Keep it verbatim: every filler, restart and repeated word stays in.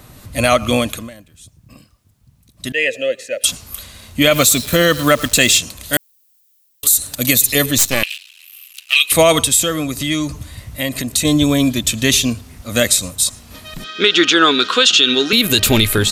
and outgoing commanders. Today is no exception. You have a superb reputation against every standard. I look forward to serving with you and continuing the tradition of excellence. Major General McQuestion will leave the twenty-first